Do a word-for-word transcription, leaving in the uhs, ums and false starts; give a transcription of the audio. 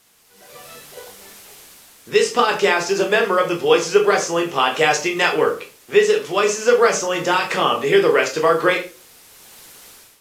This podcast is a member of the Voices of Wrestling Podcasting Network. Visit voices of wrestling dot com to hear the rest of our great